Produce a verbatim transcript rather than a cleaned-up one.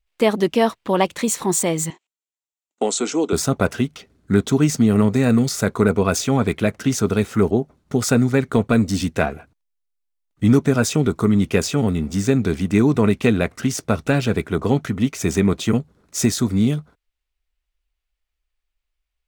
Terre de cœur pour l'actrice française. En ce jour de Saint-Patrick, le tourisme irlandais annonce sa collaboration avec l'actrice Audrey Fleurot pour sa nouvelle campagne digitale. Une opération de communication en une dizaine de vidéos dans lesquelles l'actrice partage avec le grand public ses émotions, ses souvenirs,